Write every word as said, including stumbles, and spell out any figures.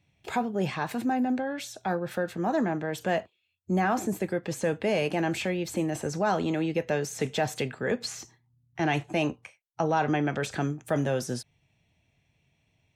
probably half of my members are referred from other members. But now, since the group is so big, and I'm sure you've seen this as well, you know, you get those suggested groups. And I think a lot of my members come from those as well.